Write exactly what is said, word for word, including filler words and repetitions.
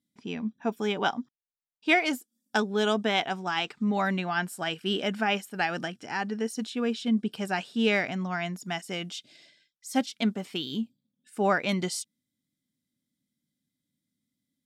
you. Hopefully it will. Here is a little bit of like more nuanced lifey advice that I would like to add to this situation, because I hear in Lauren's message such empathy for industry.